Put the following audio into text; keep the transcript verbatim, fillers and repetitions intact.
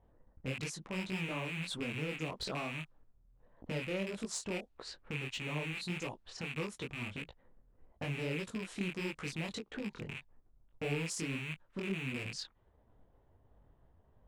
their disappointing nods where no drops are, their bare little stalks from which nods and drops have both departed, and their little feeble prismatic twinkling, all seen for the years.